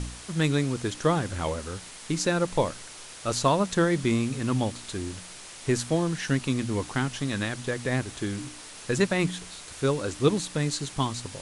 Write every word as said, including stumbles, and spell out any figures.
Mingling with his tribe, however, he sat apart, a solitary being in a multitude, his form shrinking into a crouching and abject attitude, as if anxious to fill as little space as possible.